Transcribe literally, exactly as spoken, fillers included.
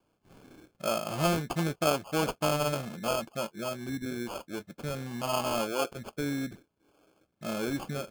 Uh, one hundred twenty-five horsepower, nine point one liters with a ten mile weapon speed. Uh, these